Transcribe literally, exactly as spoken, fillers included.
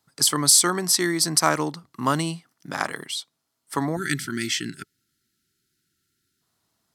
is from a sermon series entitled Money Matters. For more information